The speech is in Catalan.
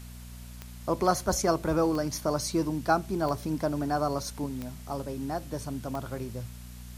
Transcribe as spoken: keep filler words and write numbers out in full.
El Pla Especial preveu la instal·lació d'un càmping a la finca anomenada l'Espunya, al veïnat de Santa Margarida.